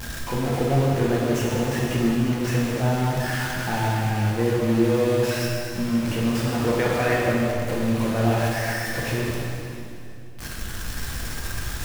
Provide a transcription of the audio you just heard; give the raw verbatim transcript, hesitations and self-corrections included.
¿Cómo, cómo te bañas? ¿Cómo es que mi niño se va a ver videos que no son apropiados para él? También con la